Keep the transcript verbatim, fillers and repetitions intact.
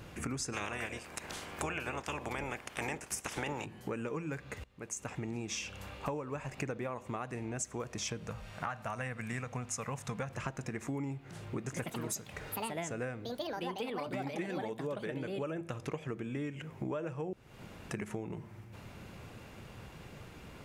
الفلوس اللي عليا ليك، كل اللي انا طالبه منك ان انت تستحملني. ولا اقول لك ما تستحملنيش؟ هو الواحد كده بيعرف معادن الناس في وقت الشده. عدى عليا بالليل كنت اتصرفت وبعت حتى تليفوني واديت لك فلوسك. سلام سلام. بينتهي الموضوع بينتهي الموضوع بانك ولا انت هتروح له بالليل ولا هو تليفونه.